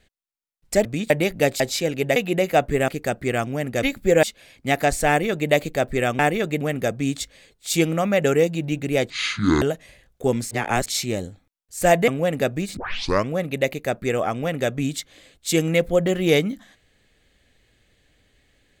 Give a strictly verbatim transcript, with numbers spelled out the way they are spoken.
tarik adek gachiel gi dakika piero ang'wen gabich nyaka saa ariyo gi dakika piero ariyo gi ang'wen gabich chieng' nomedore gi digri achiel kuom saa achiel. Saa adek ang'wen gabich ang'wen gi dakika piero ang'wen gabich chieng' ne pod rieny.